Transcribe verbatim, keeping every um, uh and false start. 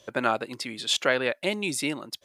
webinar that interviews Australia and New Zealand's